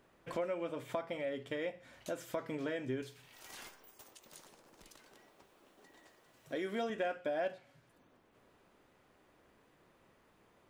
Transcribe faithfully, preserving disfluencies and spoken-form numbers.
Corner with a fucking A K? That's fucking lame, dude. Are you really that bad?